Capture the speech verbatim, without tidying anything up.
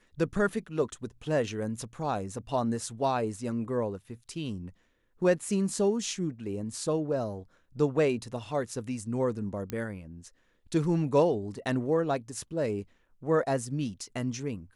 The Perfect looked with pleasure and surprise upon this wise young girl of fifteen, who had seen so shrewdly and so well the way to the hearts of these northern barbarians, to whom gold and warlike display were as meat and drink,